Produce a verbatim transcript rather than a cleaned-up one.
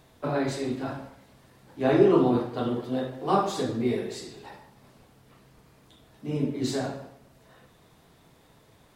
Vähäisiltä ja ilmoittanut ne lapsenmielisille. Niin, Isä,